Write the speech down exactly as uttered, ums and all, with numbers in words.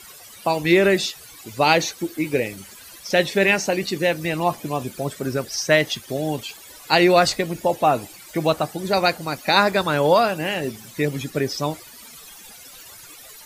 Palmeiras, Vasco e Grêmio. Se a diferença ali tiver menor que nove pontos, por exemplo, sete pontos, aí eu acho que é muito palpável. Porque o Botafogo já vai com uma carga maior, né, em termos de pressão.